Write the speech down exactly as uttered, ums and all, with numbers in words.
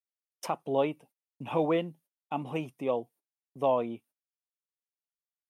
Tabloid, nhywyn, amhleidiol, ddoe.